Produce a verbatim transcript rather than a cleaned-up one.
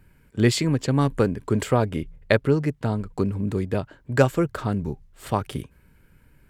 ꯂꯤꯁꯤꯡ ꯑꯃ ꯆꯃꯥꯄꯟ ꯀꯨꯟꯊ꯭ꯔꯥꯒꯤ ꯑꯦꯄ꯭ꯔꯤꯜꯒꯤ ꯇꯥꯡ ꯀꯨꯟꯍꯨꯝꯗꯣꯏꯗ ꯒꯐꯔ ꯈꯥꯟꯕꯨ ꯐꯥꯈꯤ꯫